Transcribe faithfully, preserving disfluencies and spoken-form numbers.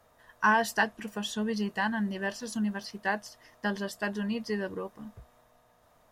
Ha estat professor visitant en diverses universitats dels Estats Units i d'Europa.